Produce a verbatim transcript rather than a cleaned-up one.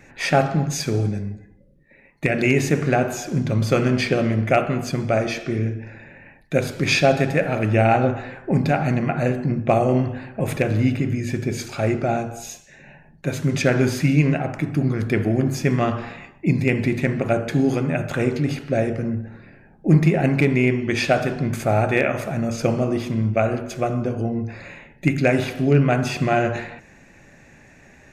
Schattenzonen. Der Leseplatz unterm Sonnenschirm im Garten zum Beispiel, das beschattete Areal unter einem alten Baum auf der Liegewiese des Freibads, das mit Jalousien abgedunkelte Wohnzimmer, in dem die Temperaturen erträglich bleiben, und die angenehm beschatteten Pfade auf einer sommerlichen Waldwanderung, die gleichwohl manchmal